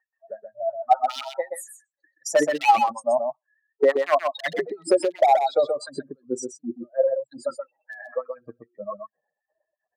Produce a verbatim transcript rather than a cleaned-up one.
Marquez e Sergio Ramos, no? Che no, anche più se il calcio ho sempre più questo stile, era un senso ecco, tutto, no?